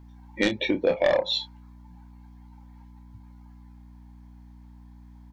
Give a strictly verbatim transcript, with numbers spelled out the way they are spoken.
into the house.